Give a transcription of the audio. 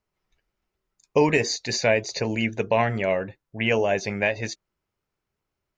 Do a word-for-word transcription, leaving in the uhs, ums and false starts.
Otis decides to leave the barnyard, realizing that his